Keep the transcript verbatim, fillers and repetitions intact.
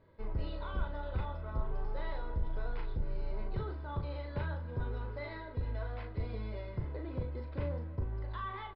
We all alone from the self-destruction. You so in love, you ain't gonna tell me nothing. Let me hit this clear.